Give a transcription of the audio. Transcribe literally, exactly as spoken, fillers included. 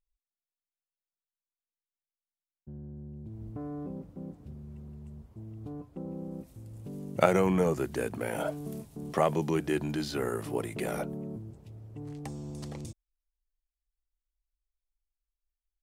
I don't know the dead man. Probably didn't deserve what he got.